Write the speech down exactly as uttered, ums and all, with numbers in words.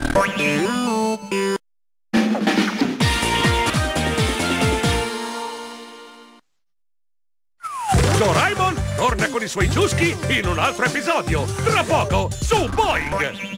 Doraemon torna con i suoi giuschi in un altro episodio. Tra poco su Boing!